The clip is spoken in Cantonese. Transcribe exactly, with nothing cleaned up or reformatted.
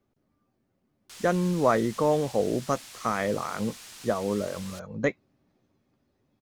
因為剛好不太冷，有涼涼的